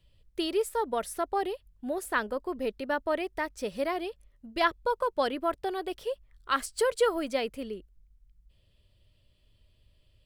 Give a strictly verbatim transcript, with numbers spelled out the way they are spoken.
ତିରିଶ ବର୍ଷ ପରେ ମୋ ସାଙ୍ଗକୁ ଭେଟିବା ପରେ ତା' ଚେହେରାରେ ବ୍ୟାପକ ପରିବର୍ତ୍ତନ ଦେଖି ଆଶ୍ଚର୍ଯ୍ୟ ହୋଇଯାଇଥିଲି।